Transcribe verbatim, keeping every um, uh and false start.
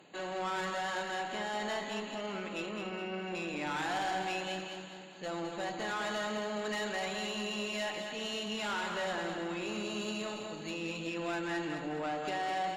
على مكانتكم إني عامل سوف تعلمون من يأتيه عذاب يخزيه ومن هو كافر